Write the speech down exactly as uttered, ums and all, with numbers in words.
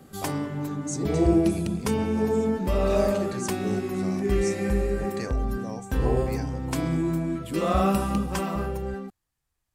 sind die Teile des Mondgrabens und der Umlauf um Veracruz.